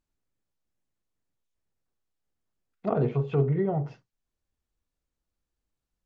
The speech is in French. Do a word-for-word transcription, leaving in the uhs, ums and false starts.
Ah, les chaussures gluantes.